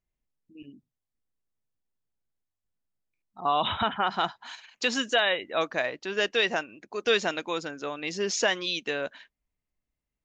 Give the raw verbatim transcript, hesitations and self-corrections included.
嗯，哦，哈哈哈，就是在 OK，就是在对谈过对谈的过程中，你是善意的